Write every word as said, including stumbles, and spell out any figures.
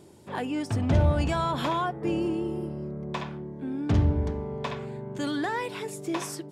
I used to know your heartbeat. Mm. The light has disappeared.